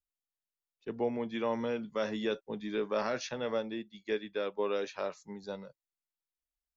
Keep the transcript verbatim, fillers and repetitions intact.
که با مدیر عامل و هیئت مدیره و هر شنونده دیگری درباره‌اش حرف میزنه.